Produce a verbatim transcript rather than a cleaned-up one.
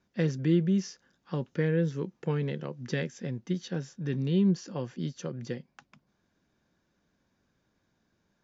As babies, our parents would point at objects and teach us the names of each object.